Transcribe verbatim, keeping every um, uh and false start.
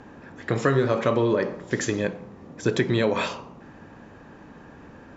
I confirm you'll have trouble like fixing it, because it took me a while.